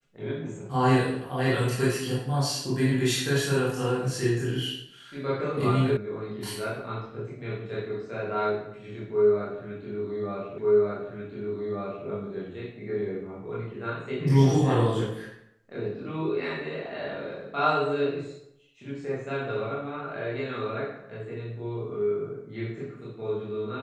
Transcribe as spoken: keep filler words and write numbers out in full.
Emin misin? Hayır, hayır antipatik yapmaz. Bu beni Beşiktaş taraftarını sevdirir. Bir bakalım Eminim. bakalım bir on ikinci zaten antipatik mi yapacak yoksa daha küçücük boyu var, pürüzlü bir huyu var, boyu var, pürüzlü bir huyu var mı dönecek? Bir görüyorum abi. on ikiden sekiz Ruhu var kişisel. olacak. Evet, Ru yani e, bazı üst çürük sesler de var ama e, genel olarak e, senin bu e, yırtık futbolculuğuna